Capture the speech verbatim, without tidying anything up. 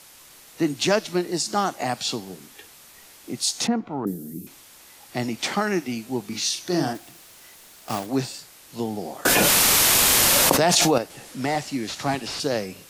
then judgment is not absolute. It's temporary, and eternity will be spent uh, with the Lord. That's what Matthew is trying to say